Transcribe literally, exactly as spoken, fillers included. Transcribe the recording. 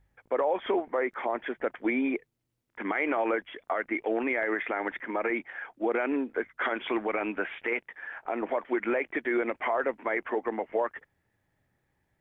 but also very conscious that we, to my knowledge, are the only Irish language committee within the council, within the state. And what we'd like to do, and a part of my programme of work,